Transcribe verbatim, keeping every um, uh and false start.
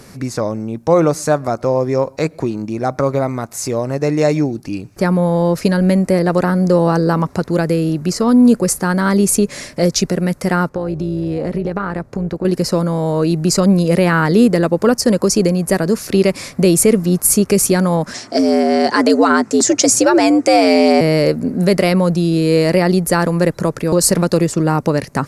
bisogni, poi l'osservatorio e quindi la programmazione degli aiuti. Stiamo finalmente lavorando alla mappatura dei bisogni, questa analisi eh, ci permetterà poi di rilevare appunto quelli che sono i bisogni reali della popolazione, così da iniziare ad offrire dei servizi che siano eh, adeguati. Successivamente eh, vedremo di realizzare un vero e proprio osservatorio sulla povertà.